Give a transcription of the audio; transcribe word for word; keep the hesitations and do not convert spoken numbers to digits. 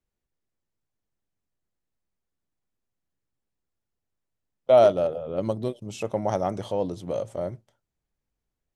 لا لا لا لا، ماكدونالدز مش رقم واحد عندي خالص بقى، فاهم.